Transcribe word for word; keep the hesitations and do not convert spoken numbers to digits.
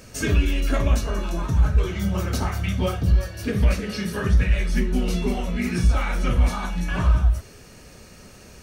Silly and come on, I know you wanna pop me, but if I hit you first, the exit wound gonna be the size of a hockey puck.